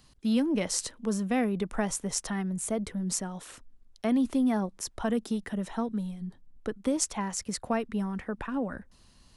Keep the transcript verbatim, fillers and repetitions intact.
The youngest was very depressed this time and said to himself, "Anything else Puddocky could have helped me in, but this task is quite beyond her power."